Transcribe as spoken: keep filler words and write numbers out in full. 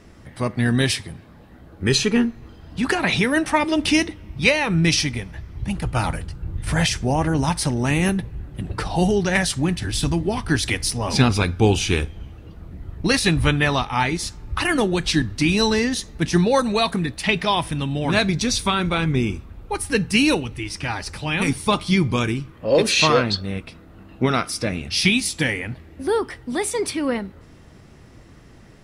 Up near Michigan. Michigan? You got a hearing problem, kid? Yeah, Michigan. Think about it. Fresh water, lots of land, and cold-ass winters so the walkers get slow. Sounds like bullshit. Listen, Vanilla Ice, I don't know what your deal is, but you're more than welcome to take off in the morning. That'd be just fine by me. What's the deal with these guys, Clem? Hey, fuck you, buddy. Oh, it's shit. Fine, Nick. We're not staying. She's staying. Luke, listen to him.